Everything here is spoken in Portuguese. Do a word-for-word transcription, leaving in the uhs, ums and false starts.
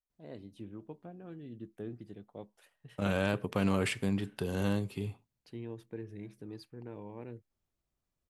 É, a gente viu o Papai Noel de, de tanque, de helicóptero. É, Papai Noel chegando de tanque. Tinha os presentes também super da hora.